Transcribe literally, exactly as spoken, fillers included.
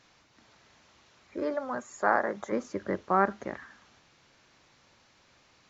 фильмы с сарой джессикой паркер